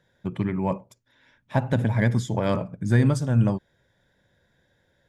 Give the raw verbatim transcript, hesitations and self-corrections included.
طول الوقت، حتى في الحاجات الصغيرة زي مثلا لو